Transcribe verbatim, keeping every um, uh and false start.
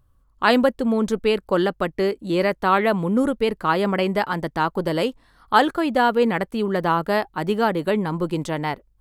ஐம்பத்து மூன்று பேர் கொல்லப்பட்டு ஏறத்தாழ முந்நூறு பேர் காயமடைந்த அந்தத் தாக்குதலை அல்-கொய்தாவே நடத்தியுள்ளதாக அதிகாரிகள் நம்புகின்றனர்.